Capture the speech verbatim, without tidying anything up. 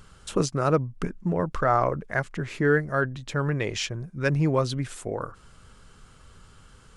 was not a bit more proud after hearing our determination than he was before.